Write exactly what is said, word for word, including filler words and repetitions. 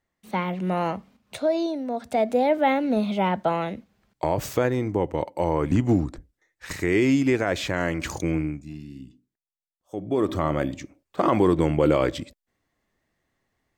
فرما. تویی مقتدر و مهربان. آفرین بابا، عالی بود. خیلی قشنگ خوندی. خب برو تو عملی جون، تو هم برو دنبال آجیت.